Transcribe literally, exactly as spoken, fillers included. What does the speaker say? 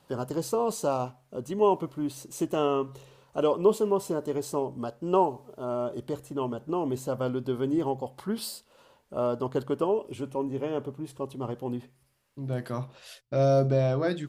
super intéressant ça. Euh, dis-moi un peu plus. C'est un... Alors, non seulement c'est intéressant maintenant euh, et pertinent maintenant, mais ça va le devenir encore plus euh, dans quelques temps. Je t'en dirai un peu plus quand tu m'as répondu. D'accord. Euh, ben ouais, du